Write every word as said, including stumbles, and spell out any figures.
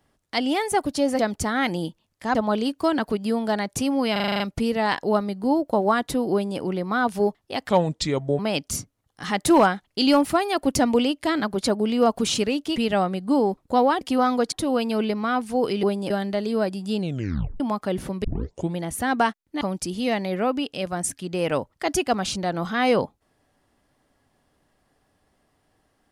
Alianza kucheza cha mtaani kabla mwaliko na kujiunga na timu ya mpira wa miguu kwa watu wenye ulemavu ya kaunti ya Bomet. Hatua iliyomfanya kutambulika na kuchaguliwa kushiriki mpira wa miguu kwa watu kiwango cha watu wenye ulemavu iliyoandaliwa jijini mwaka elfu mbili kumi na saba na kaunti hiyo ya Nairobi Evans Kidero. Katika mashindano hayo